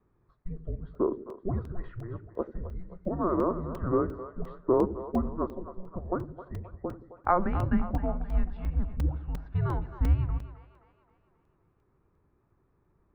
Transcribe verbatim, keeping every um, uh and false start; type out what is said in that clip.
Então, está o investimento a seguir tornará retirar o Estado uma organização pública mais eficiente. Além da economia de recursos financeiros